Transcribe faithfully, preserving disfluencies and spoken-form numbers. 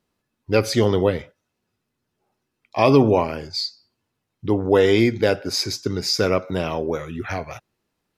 That's the only way. Otherwise, the way that the system is set up now, where you have a